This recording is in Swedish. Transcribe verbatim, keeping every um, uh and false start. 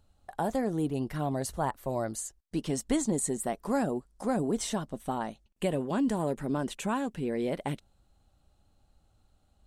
other leading commerce platforms. Because businesses that grow, grow with Shopify. Get a one dollar per month trial period at